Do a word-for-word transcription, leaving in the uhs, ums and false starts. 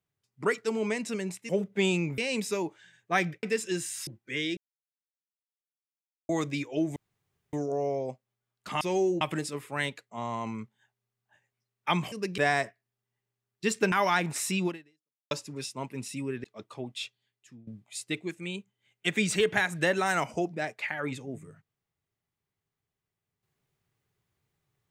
break the momentum and still hoping game. So like this is so big for the overall so confidence of Frank. Um, I'm hoping that just the now I see what it is us to a slump and see what it is a coach to stick with me. If he's here past deadline, I hope that carries over.